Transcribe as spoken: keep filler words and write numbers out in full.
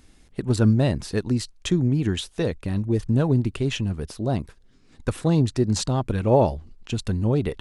It was immense, at least two meters thick, and with no indication of its length. The flames didn't stop it at all, just annoyed it.